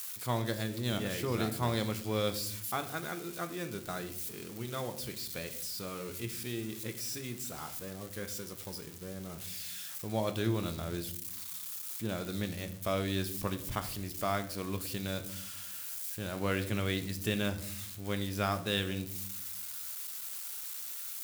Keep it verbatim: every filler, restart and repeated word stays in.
It can't get any, you know, yeah, surely exactly. It can't get much worse. And, and, and at the end of the day, we know what to expect. So if he exceeds that, then I guess there's a positive there. No. And what I do want to know is, you know, at the minute, Bowie is probably packing his bags or looking at, you know, where he's going to eat his dinner when he's out there in